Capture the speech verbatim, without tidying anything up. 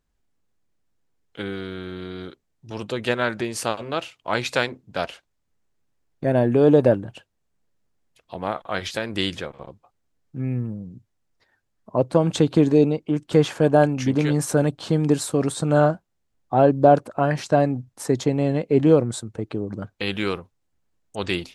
Ee, burada genelde insanlar Einstein der. Genelde öyle derler. Ama Einstein değil cevabı. Hmm. Atom çekirdeğini ilk keşfeden bilim Çünkü insanı kimdir sorusuna Albert Einstein seçeneğini eliyor musun peki buradan? eliyorum. O değil.